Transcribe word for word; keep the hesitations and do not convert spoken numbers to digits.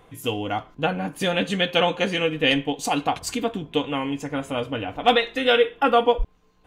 Mezz'ora. Dannazione, ci metterò un casino di tempo. Salta, schiva tutto. No, mi sa che la strada è sbagliata. Vabbè, signori, a dopo.